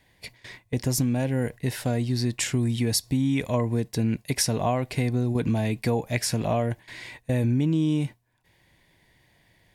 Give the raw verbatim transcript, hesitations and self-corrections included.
It doesn't matter if I use it through U S B or with an X L R cable with my Go X L R uh, Mini.